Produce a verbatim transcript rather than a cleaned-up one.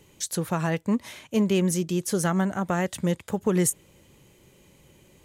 zu verhalten, indem sie die Zusammenarbeit mit Populisten